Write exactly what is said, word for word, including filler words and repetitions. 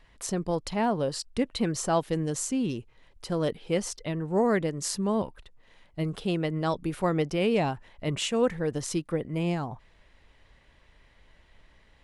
Simple Talus dipped himself in the sea, till it hissed and roared and smoked, and came and knelt before Medea and showed her the secret nail.